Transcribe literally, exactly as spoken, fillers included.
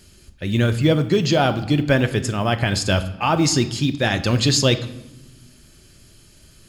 Uh, you know, if you have a good job with good benefits and all that kind of stuff, obviously keep that. Don't just like